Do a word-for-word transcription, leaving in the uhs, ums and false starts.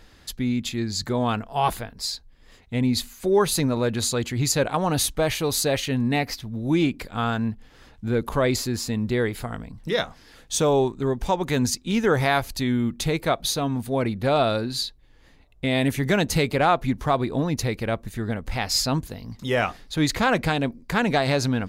speech is go on offense. And he's forcing the legislature. He said, I want a special session next week on the crisis in dairy farming. Yeah. So the Republicans either have to take up some of what he does, and if you're going to take it up, you'd probably only take it up if you're going to pass something. Yeah. So he's kind of, kind of, kind of guy has him in a